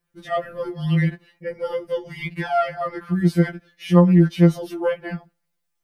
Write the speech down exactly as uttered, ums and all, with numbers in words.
The job you really wanted, and the, the lead guy on the crew said, show me your chisels right now.